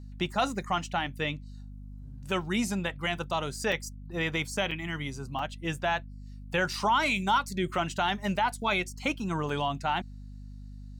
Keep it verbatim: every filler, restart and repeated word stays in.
because of the crunch time thing, the reason that Grand Theft Auto six, they've said in interviews as much, is that they're trying not to do crunch time, and that's why it's taking a really long time.